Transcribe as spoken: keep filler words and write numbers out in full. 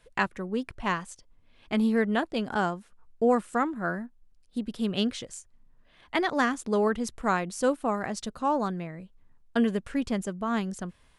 after week passed, and he heard nothing of or from her, he became anxious, and at last lowered his pride so far as to call on Mary, under the pretense of buying some.